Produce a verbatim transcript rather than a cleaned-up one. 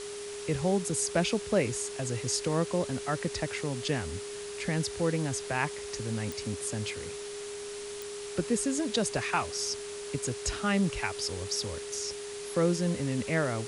It holds a special place as a historical and architectural gem, transporting us back to the nineteenth century. But this isn't just a house, it's a time capsule of sorts, frozen in an era